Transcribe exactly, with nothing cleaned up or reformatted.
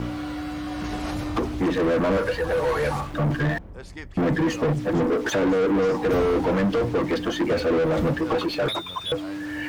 Y se ve hermano el presidente del gobierno, entonces muy triste. O sea, lo, lo, te lo comento porque esto sí que ha salido en las noticias y se ha...